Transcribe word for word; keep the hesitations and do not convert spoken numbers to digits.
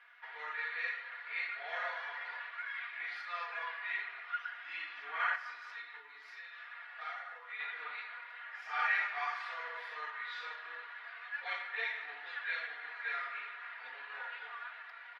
Recorded এই বড় সুন্দর কৃষ্ণ ভক্তি যি জোৱাৰ সৃষ্টি কৰিছিল তাৰ প্ৰতিধ্বনি চাৰে পাঁচশ বছৰ পিছতো প্ৰত্যেক মুহূৰ্তে মুহূৰ্তে আমি অনুভৱ কৰোঁ।